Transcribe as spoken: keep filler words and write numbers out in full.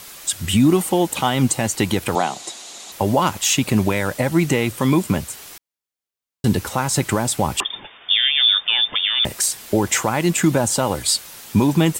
It's a beautiful, time-tested gift around. A watch she can wear every day for movement. Into classic dress watches or tried and true bestsellers, Movement